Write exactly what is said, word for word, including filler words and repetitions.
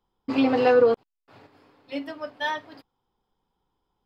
मतलब रोज तुम उतना कुछ